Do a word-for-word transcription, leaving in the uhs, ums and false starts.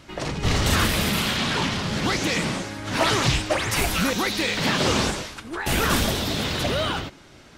Right there! Right there!